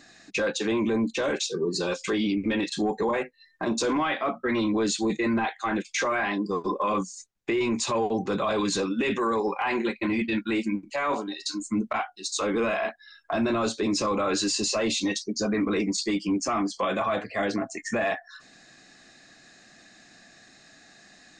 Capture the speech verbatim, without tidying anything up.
Church of England church that was uh, three minutes walk away. And so my upbringing was within that kind of triangle of being told that I was a liberal Anglican who didn't believe in Calvinism from the Baptists over there. And then I was being told I was a cessationist because I didn't believe in speaking in tongues by the hyper-charismatics there.